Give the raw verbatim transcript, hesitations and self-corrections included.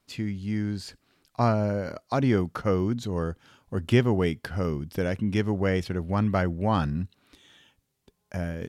to use uh, audio codes or or giveaway codes that I can give away sort of one by one uh,